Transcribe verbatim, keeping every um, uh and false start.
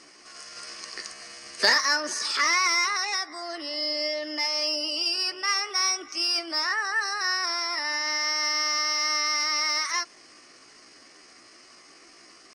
فأصحاب الميمنة ما